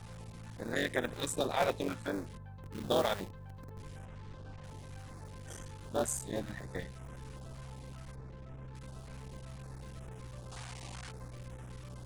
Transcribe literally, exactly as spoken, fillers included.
ان هي كانت اصلا قاعده طول الفيلم بتدور عليه. بس هي دي الحكايه.